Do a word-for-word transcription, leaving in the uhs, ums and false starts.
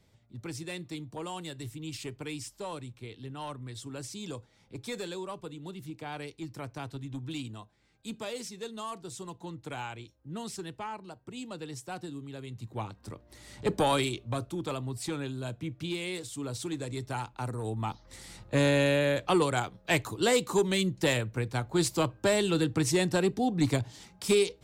Il presidente in Polonia definisce preistoriche le norme sull'asilo e chiede all'Europa di modificare il Trattato di Dublino. I paesi del nord sono contrari, non se ne parla prima dell'estate duemilaventiquattro. E poi battuta la mozione del P P E sulla solidarietà a Roma. Eh, allora, ecco, lei come interpreta questo appello del Presidente della Repubblica che